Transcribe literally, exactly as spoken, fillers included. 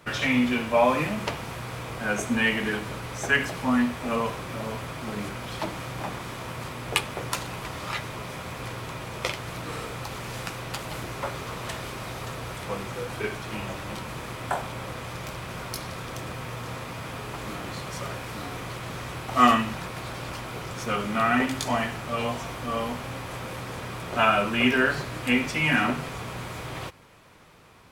change in volume as negative six point zero zero liters. What is that, fifteen? Sorry. Um, so nine point zero zero uh, liter A T M